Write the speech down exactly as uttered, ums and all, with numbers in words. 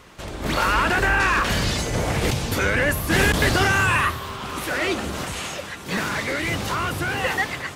まだだ。プレスリトラ。せい。殴り倒せ。